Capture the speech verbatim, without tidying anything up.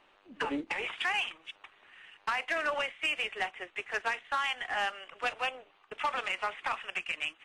Oh, very strange. I don't always see these letters because I sign, um, when, when the problem is, I'll start from the beginning.